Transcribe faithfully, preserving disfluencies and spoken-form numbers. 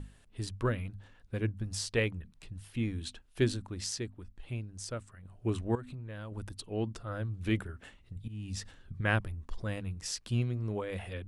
His brain, that had been stagnant, confused, physically sick with pain and suffering, was working now with its old-time vigor and ease, mapping, planning, scheming the way ahead,